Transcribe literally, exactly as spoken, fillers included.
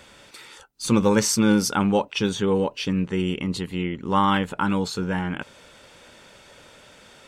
some of the listeners and watchers who are watching the interview live, and also then